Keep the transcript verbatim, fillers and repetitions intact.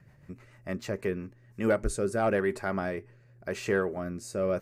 and checking new episodes out every time I, I share one. So uh,